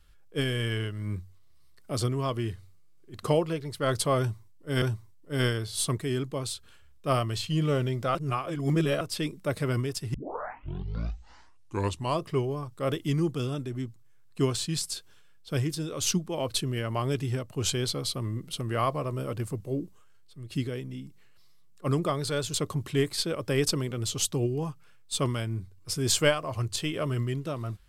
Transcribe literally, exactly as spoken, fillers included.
Øh, altså nu har vi et kortlægningsværktøj, øh, øh, som kan hjælpe os. Der er machine learning, der er neuromodulære ting, der kan være med til gør os meget klogere, gør det endnu bedre, end det vi gjorde sidst. Så hele tiden at superoptimere mange af de her processer, som, som vi arbejder med, og det forbrug, som vi kigger ind i. Og nogle gange så er det så komplekse, og datamængderne så store, så man, altså det er svært at håndtere, med mindre man